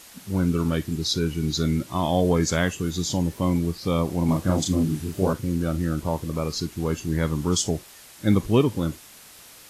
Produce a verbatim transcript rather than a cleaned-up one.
when they're making decisions. And I always actually was just on the phone with uh, one of my council members before I came down here and talking about a situation we have in Bristol and the political imp-